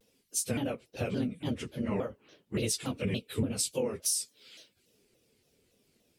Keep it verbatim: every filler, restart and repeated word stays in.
stand-up paddling entrepreneur with his company Kuna Sports.